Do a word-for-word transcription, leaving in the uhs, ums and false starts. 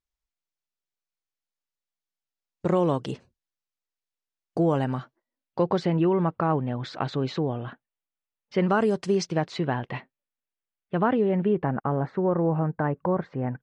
Prologi. Kuolema, koko sen julma kauneus asui suolla. Sen varjot viistivät syvältä, ja varjojen viitan alla suoruohon tai korsien